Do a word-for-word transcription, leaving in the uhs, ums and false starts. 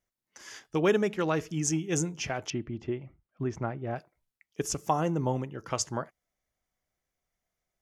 The way to make your life easy isn't ChatGPT, at least not yet. It's to find the moment your customer